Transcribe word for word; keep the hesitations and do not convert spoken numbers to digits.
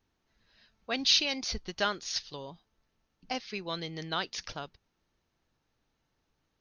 When she entered the dance floor, everyone in the nightclub